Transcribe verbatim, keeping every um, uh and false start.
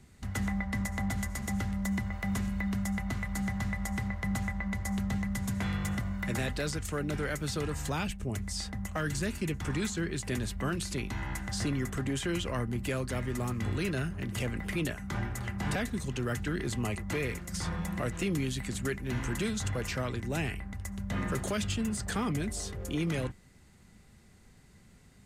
And that does it for another episode of Flashpoints. Our executive producer is Dennis Bernstein. Senior producers are Miguel Gavilan Molina and Kevin Pina. Technical director is Mike Biggs. Our theme music is written and produced by Charlie Lang. For questions, comments, email